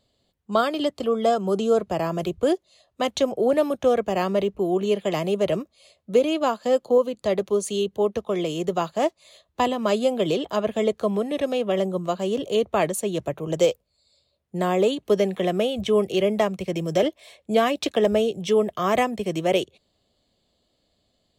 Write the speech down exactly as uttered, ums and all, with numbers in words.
மாநிலத்திலுள்ள முதியோர் பராமரிப்பு மற்றும் ஊனமுற்றோர் பராமரிப்பு ஊழியர்கள் அனைவரும் விரைவாக கோவிட் தடுப்பூசியை போட்டுக்கொள்ள ஏதுவாக பல மையங்களில் அவர்களுக்கு முன்னுரிமை வழங்கும் வகையில் ஏற்பாடு செய்யப்பட்டுள்ளது. நாளை புதன்கிழமை ஜூன் இரண்டாம் திகதி முதல் ஞாயிற்றுக்கிழமை ஜூன் ஆறாம் திகதி வரை